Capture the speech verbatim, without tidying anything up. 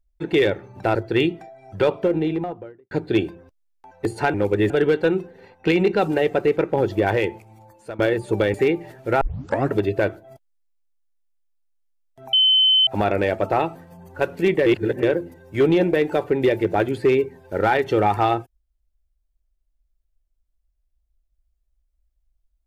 Care directory doctor Nilima birthday Khatri. स्थान नौ बजे परिवर्तन, क्लिनिक अब नए पते पर पहुंच गया है। समय सुबह से रात आठ बजे तक। हमारा नया पता Khatri director union bank of India के बाजू से राय चौराहा